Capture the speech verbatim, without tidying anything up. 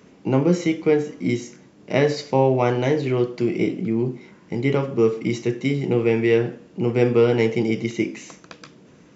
Number sequence is S four one nine zero two eight U and date of birth is thirty November nineteen eighty six